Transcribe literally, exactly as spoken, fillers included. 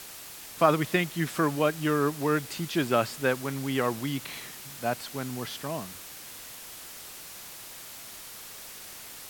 Father, we thank you for what your word teaches us, that when we are weak, that's when we're strong.